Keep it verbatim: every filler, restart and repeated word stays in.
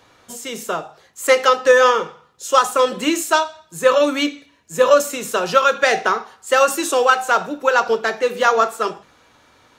six cinquante et un soixante-dix zéro huit zéro six. Je répète, hein, c'est aussi son WhatsApp. Vous pouvez la contacter via WhatsApp.